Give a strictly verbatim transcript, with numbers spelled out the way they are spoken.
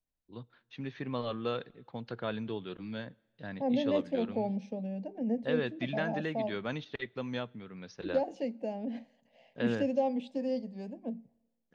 oldu. Şimdi firmalarla kontak halinde oluyorum ve yani Ha, iş bu network alabiliyorum. olmuş oluyor değil mi? Network'ün Evet, de dilden bayağı dile gidiyor. sağlam. Ben hiç reklamı yapmıyorum mesela. Gerçekten mi? Evet. Müşteriden müşteriye gidiyor değil mi?